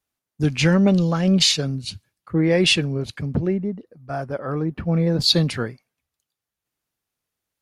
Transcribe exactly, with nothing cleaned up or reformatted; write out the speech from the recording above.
The German Langshan's creation was completed by the early twentieth century.